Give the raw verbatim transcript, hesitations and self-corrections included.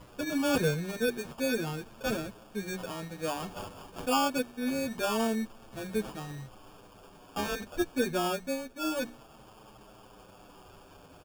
In the morning, when it is daylight, earth sits on the grass, stars appear down and the sun, and sisters are so good.